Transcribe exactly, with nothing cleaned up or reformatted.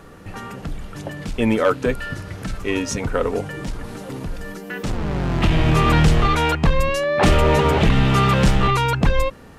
in the Arctic is incredible.